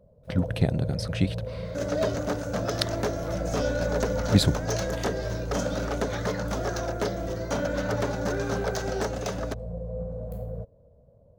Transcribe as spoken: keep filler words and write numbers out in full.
Blutkern der ganzen Geschichte. Wieso?